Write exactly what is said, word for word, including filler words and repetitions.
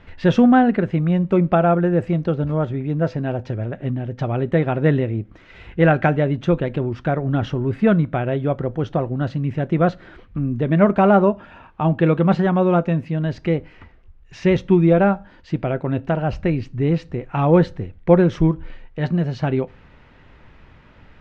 Se suma el crecimiento imparable de cientos de nuevas viviendas en Aretxabaleta y Gardelegui. El alcalde ha dicho que hay que buscar una solución y para ello ha propuesto algunas iniciativas de menor calado, aunque lo que más ha llamado la atención es que se estudiará si para conectar Gasteiz de este a oeste por el sur es necesario